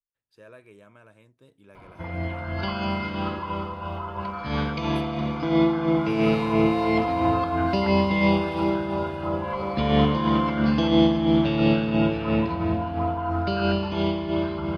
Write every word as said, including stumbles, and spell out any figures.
sea la que llame a la gente y la que la